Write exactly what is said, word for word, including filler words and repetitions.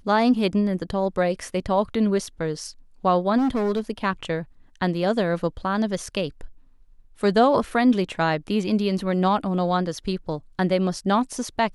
Lying hidden in the tall brakes, they talked in whispers, while one told of the capture and the other of a plan of escape. For though a friendly tribe, these Indians were not Onawanda's people, and they must not suspect